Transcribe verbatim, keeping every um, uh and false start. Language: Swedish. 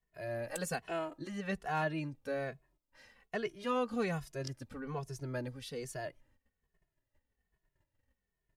Eh, eller så här, ja. livet är inte... Eller jag har ju haft det lite problematiskt när människor säger så här.